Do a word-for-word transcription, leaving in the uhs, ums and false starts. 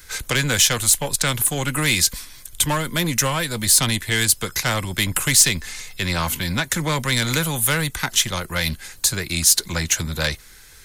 but in those sheltered spots down to four degrees. Tomorrow, mainly dry, there'll be sunny periods, but cloud will be increasing in the afternoon. That could well bring a little very patchy light rain to the east later in the day.